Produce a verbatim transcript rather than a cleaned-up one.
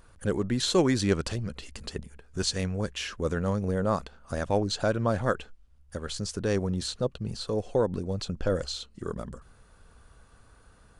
And it would be so easy of attainment, he continued, this aim which, whether knowingly or not, I have always had in my heart, ever since the day when you snubbed me so horribly once in Paris, you remember.